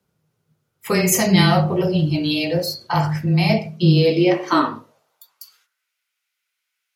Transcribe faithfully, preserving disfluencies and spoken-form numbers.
Fue diseñado por los ingenieros Ahmed y Elia Ham.